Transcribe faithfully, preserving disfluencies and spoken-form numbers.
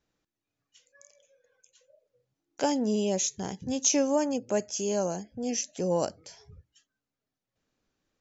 конечно ничего не потела не ждет